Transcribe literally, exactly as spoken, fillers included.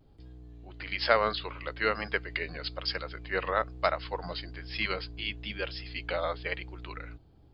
Utilizaban sus relativamente pequeñas parcelas de tierra para formas intensivas y diversificadas de agricultura.